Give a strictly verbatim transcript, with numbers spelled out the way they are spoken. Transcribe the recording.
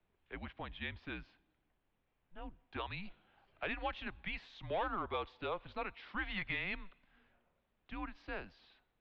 At which point James says, "No, dummy. I didn't want you to be smarter about stuff. It's not a trivia game. Do what it says."